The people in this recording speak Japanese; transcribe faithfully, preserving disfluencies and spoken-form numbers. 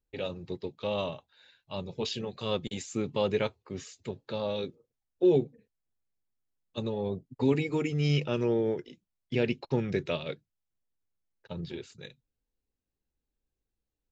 イランドとか、あの、星のカービィスーパーデラックスとかを、あの、ゴリゴリに、あの、いやり込んでた感じですね。